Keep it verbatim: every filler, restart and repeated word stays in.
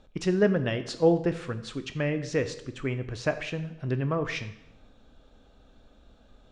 It eliminates all difference which may exist between a perception and an emotion.